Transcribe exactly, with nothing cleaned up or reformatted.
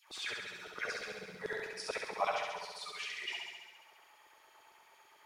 Certainly the president of the American Psychological Association.